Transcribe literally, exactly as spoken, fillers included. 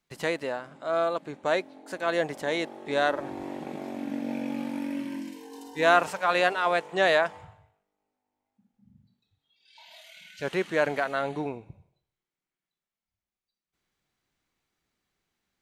dijahit ya, uh, lebih baik sekalian dijahit biar biar sekalian awetnya ya, jadi biar nggak nanggung.